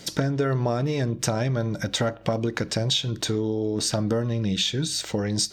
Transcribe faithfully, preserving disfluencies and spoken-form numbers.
spend their money and time and attract public attention to some burning issues, for instance,